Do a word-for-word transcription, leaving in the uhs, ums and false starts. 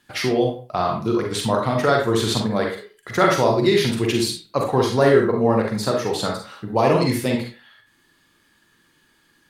actual, um, the, like the smart contract versus something like contractual obligations, which is, of course, layered, but more in a conceptual sense. Why don't you think